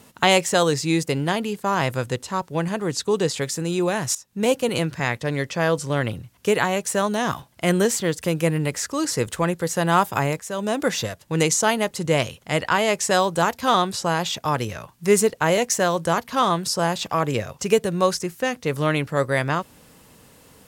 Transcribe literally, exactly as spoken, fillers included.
I X L is used in ninety-five of the top one hundred school districts in the U S Make an impact on your child's learning. Get I X L now. And listeners can get an exclusive twenty percent off I X L membership when they sign up today at IXL.com slash audio. Visit IXL.com slash audio to get the most effective learning program out.